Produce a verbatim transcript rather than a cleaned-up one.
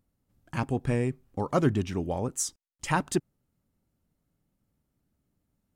Apple Pay, or other digital wallets, tap to